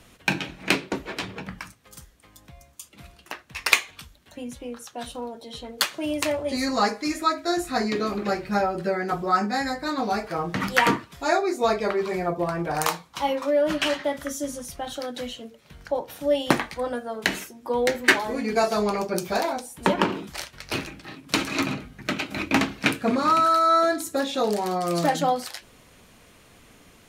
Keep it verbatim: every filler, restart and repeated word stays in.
Please be special edition. Please at least. Do you like these like this? How you don't like how they're in a blind bag? I kind of like them. Yeah. I always like everything in a blind bag. I really hope that this is a special edition. Hopefully one of those gold ones. Oh, you got that one open fast. Yep. Come on, special one. Specials.